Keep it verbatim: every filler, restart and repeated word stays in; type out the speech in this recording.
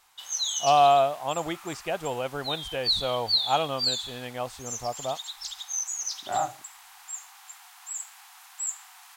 Uh, on a weekly schedule every Wednesday. So I don't know, Mitch, anything else you want to talk about? Nah.